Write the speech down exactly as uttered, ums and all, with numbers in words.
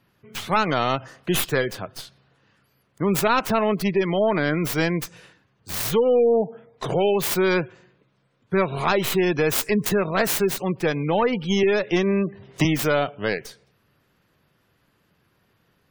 Pranger gestellt hat. Nun, Satan und die Dämonen sind so große Bereiche des Interesses und der Neugier in dieser Welt.